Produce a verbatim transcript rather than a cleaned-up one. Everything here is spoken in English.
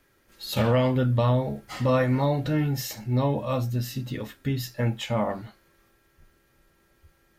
Surrounded by mountains, known as the City of Peace and Charm.